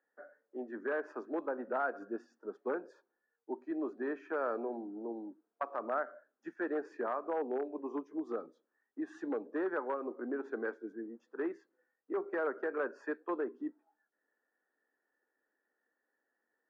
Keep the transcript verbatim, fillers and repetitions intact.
em diversas modalidades desses transplantes, o que nos deixa num, num patamar diferenciado ao longo dos últimos anos. Isso se manteve agora no primeiro semestre de dois mil e vinte e três, e eu quero aqui agradecer toda a equipe